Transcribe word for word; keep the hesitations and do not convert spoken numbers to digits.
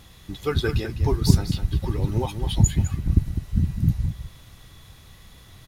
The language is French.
Une Volkswagen Polo cinq de couleur noire pour s'enfuir.